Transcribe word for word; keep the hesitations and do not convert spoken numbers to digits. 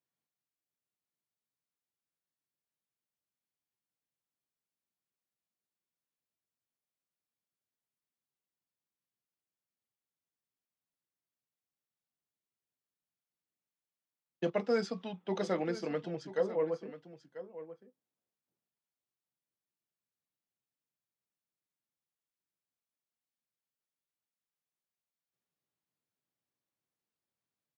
Y aparte de eso, ¿tú tocas algún instrumento musical o algo así? ¿Instrumento musical o algo así?